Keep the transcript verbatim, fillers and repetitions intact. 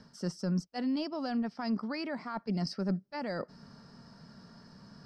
systems that enable them to find greater happiness with a better